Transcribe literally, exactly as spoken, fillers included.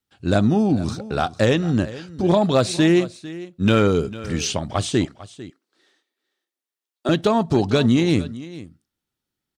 l'amour, la haine, pour embrasser, ne plus s'embrasser. Un temps pour gagner,